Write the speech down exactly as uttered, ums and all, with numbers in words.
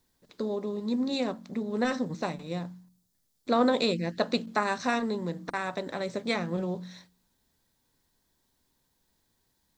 ตัวดูเงียบๆดูน่าสงสัยอ่ะแล้วนางเอกอะแต่ปิดตาข้างหนึ่งเหมือนตาเป็นอะไรสักอย่างไม่รู้